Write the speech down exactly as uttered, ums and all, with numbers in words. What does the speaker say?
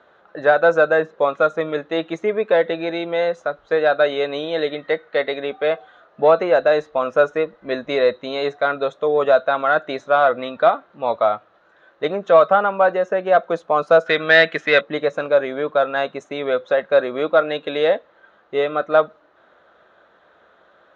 ज़्यादा से ज़्यादा स्पॉन्सरशिप मिलती है। किसी भी कैटेगरी में सबसे ज़्यादा ये नहीं है, लेकिन टेक कैटेगरी पे बहुत ही ज़्यादा स्पॉन्सरशिप मिलती रहती है। इस कारण दोस्तों वो जाता है हमारा तीसरा अर्निंग का मौका। लेकिन चौथा नंबर, जैसे कि आपको स्पॉन्सरशिप में किसी एप्लीकेशन का रिव्यू करना है, किसी वेबसाइट का रिव्यू करने के लिए, ये मतलब